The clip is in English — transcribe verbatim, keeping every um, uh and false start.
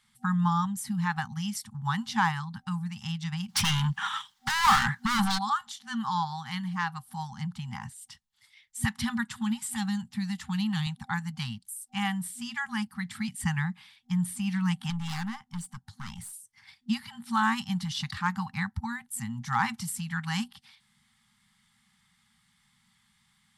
for moms who have at least one child over the age of eighteen or who have launched them all and have a full empty nest. September twenty-seventh through the twenty-ninth are the dates, and Cedar Lake Retreat Center in Cedar Lake, Indiana is the place. You can fly into Chicago airports and drive to Cedar Lake.